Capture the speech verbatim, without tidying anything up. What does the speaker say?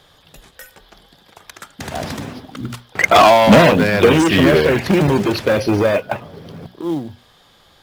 Oh, man, don't wish an S R T moved as fast as that. Ooh.